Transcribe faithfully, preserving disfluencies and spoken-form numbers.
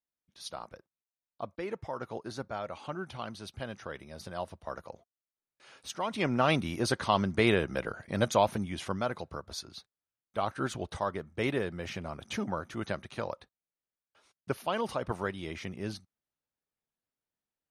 to stop it. A beta particle is about one hundred times as penetrating as an alpha particle. Strontium ninety is a common beta emitter, and it's often used for medical purposes. Doctors will target beta emission on a tumor to attempt to kill it. The final type of radiation is